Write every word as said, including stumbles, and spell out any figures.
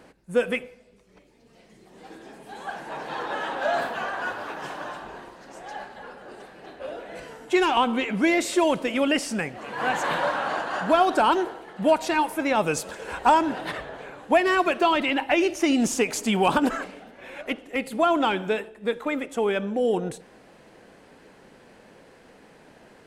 The, the Do you know, I'm re reassured that you're listening. That's, well done. Watch out for the others. Um, when Albert died in eighteen sixty-one, it, it's well known that, that Queen Victoria mourned